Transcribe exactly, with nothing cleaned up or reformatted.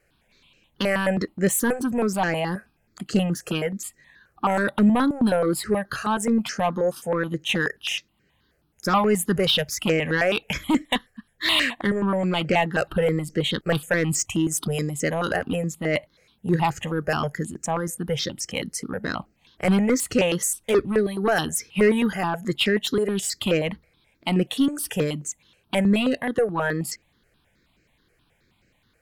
And the sons of Mosiah, the king's kids, are among those who are causing trouble for the church. It's always the bishop's kid, right? I remember when my dad got put in as bishop, my friends teased me and they said, oh, that means that you have to rebel because it's always the bishop's kids who rebel. And in this case, it really was. Here you have the church leader's kid and the king's kids, and they are the ones